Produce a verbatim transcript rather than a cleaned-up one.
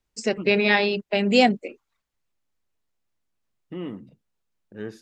usted tiene ahí pendiente? Hmm. Es